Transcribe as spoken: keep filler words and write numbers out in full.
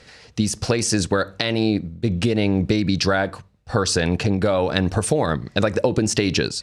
these places where any beginning baby drag person can go and perform, and like the open stages.